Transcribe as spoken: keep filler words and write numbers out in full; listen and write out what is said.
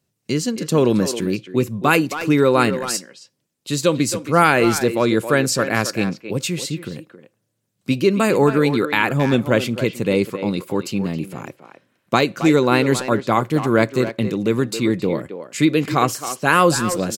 isn't a total mystery with bite clear aligners. Just don't be surprised if all your friends start asking, what's your secret? Begin by ordering your at-home impression kit today for only fourteen ninety-five. Bite clear aligners are doctor-directed and delivered to your door. Treatment costs thousands less